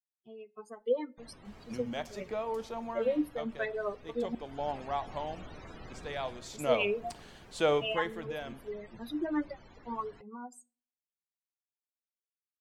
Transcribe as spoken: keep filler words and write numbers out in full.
eh, pasatiempos. New Mexico or somewhere? Okay. They took the long route home to stay out of the snow. Sí. So pray for them. No simplemente como los demás.